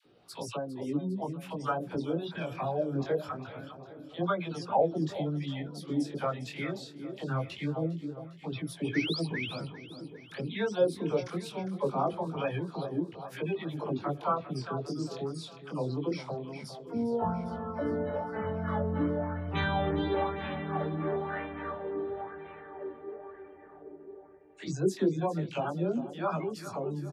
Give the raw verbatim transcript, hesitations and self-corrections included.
aus seinem Leben und von seinen persönlichen Erfahrungen mit der Krankheit. Hierbei geht es auch um Themen wie Suizidalität, Inhaftierung und die psychische Gesundheit. Wenn ihr selbst Unterstützung, Beratung oder Hilfe sucht, findet ihr die Kontaktdaten des Hilfesystems in unseren Shownotes. Ich sitze hier wieder mit Daniel. Ja, hallo zusammen.